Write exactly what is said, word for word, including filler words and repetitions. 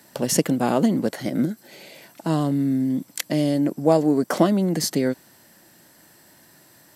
play second violin with him. Um, and while we were climbing the stairs,